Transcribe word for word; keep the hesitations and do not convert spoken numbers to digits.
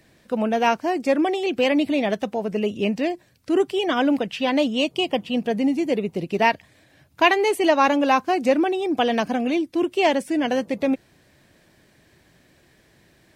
முன்னதாக ஜெர்மனியில் பேரணிகளை நடத்தப்போவதில்லை என்று துருக்கியின் ஆளும் கட்சியான ஏ கே கட்சியின் பிரதிநிதி தெரிவித்திருக்கிறார். கடந்த சில வாரங்களாக ஜெர்மனியின் பல நகரங்களில் துருக்கி அரசு நடத்த திட்டம்